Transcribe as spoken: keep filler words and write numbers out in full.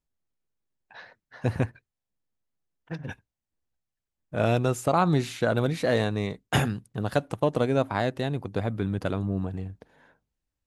انا الصراحه مش انا ماليش يعني. انا خدت فتره كده في حياتي يعني كنت بحب الميتال عموما يعني.